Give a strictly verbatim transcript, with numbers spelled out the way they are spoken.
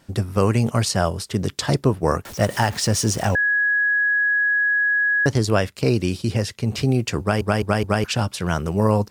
devoting ourselves to the type of work that accesses our. With his wife Katie, he has continued to write, write, write, write shops around the world,